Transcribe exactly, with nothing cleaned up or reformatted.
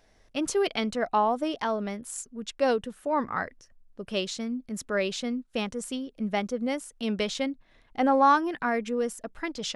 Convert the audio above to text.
Into it enter all the elements which go to form art: vocation, inspiration, fantasy, inventiveness, ambition, and a long and arduous apprenticeship.